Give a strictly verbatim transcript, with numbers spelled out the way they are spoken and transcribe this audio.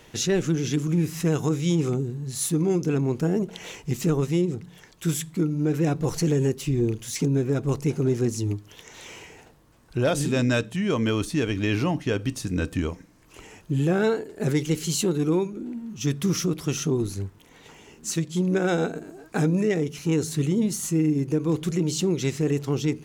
Chef, j'ai voulu faire revivre ce monde de la montagne et faire revivre tout ce que m'avait apporté la nature, tout ce qu'elle m'avait apporté comme évasion. Là, c'est la nature, mais aussi avec les gens qui habitent cette nature. Là, avec les fissures de l'Aube, je touche autre chose. Ce qui m'a amené à écrire ce livre, c'est d'abord toutes les missions que j'ai faites à l'étranger